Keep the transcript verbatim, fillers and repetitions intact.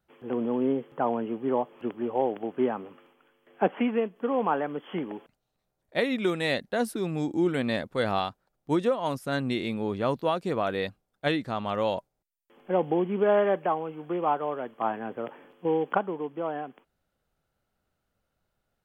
လုံခြုံရေးတာဝန်ယူပြီးတော့ဂျူဘလီဟောကိုပို့ပေးရမယ်အစီအစဉ်သူတို့မှလည်းမရှိဘူးအဲ့ဒီလိုနဲ့တပ်စုမှုဥလွင်တဲ့အဖွဲ့ဟာဗိုလ်ချုပ်အောင်ဆန်းနေအိမ်ကိုရောက်သွားခဲ့ပါတယ်အဲ့ဒီခါမှာတော့အဲ့တော့ဘိုးကြီးပဲတာဝန်ယူပေးပါတော့ပါနေဆိုတော့ဟိုခတ်တူတို့ပြောရင်